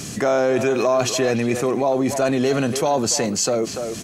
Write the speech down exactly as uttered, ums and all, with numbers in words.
go, did it last year, and then we thought, well, we've done eleven and twelve ascents, so